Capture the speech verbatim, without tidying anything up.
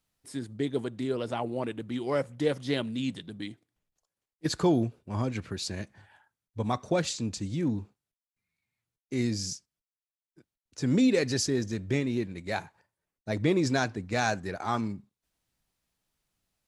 it's as big of a deal as I want it to be, or if Def Jam needs it to be. It's cool, one hundred percent. But my question to you is, to me, that just says that Benny isn't the guy. Like, Benny's not the guy that I'm